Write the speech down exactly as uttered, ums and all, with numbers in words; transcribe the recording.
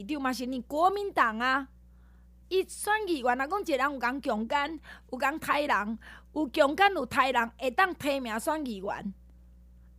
议长嘛是你国民党啊，伊选议员啊，讲一个人有讲强奸，有讲杀人，有强奸有杀人，会当提名选议员。